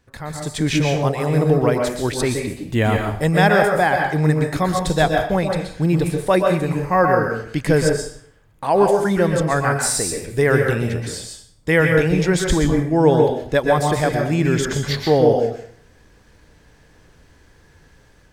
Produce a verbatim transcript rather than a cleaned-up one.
Constitutional, unalienable rights for safety. Yeah. And matter of fact, and when it becomes to that point, we need to fight even harder because our freedoms are not safe. They are dangerous. They are dangerous to a world that wants to have leaders control